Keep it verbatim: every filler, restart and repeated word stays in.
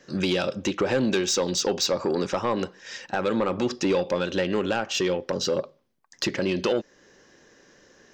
via Dick Hendersons observationer, för han, även om han har bott i Japan väldigt länge och lärt sig Japan, så tycker han ju inte om